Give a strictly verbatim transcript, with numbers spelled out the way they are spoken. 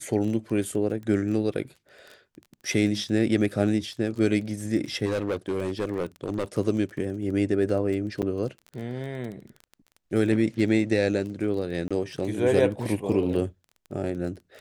sorumluluk projesi olarak, gönüllü olarak şeyin içine, yemekhanenin içine böyle gizli şeyler bıraktı, öğrenciler bıraktı. Onlar tadım yapıyor, hem yemeği de bedava yemiş oluyorlar. Hmm. Öyle bir yemeği değerlendiriyorlar yani. O şu an Güzel güzel bir yapmış kurul bu arada. kuruldu. Aynen.